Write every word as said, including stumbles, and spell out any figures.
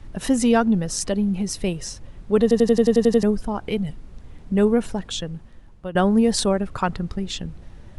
A physiognomist studying his face would have no thought in it, no reflection, but only a sort of contemplation.